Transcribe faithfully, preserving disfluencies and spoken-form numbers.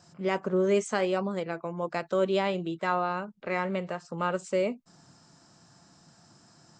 la crudeza, digamos, de la convocatoria invitaba realmente a sumarse.